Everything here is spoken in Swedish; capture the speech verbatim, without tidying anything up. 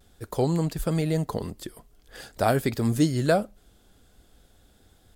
kom de till familjen Kontio. Där fick de vila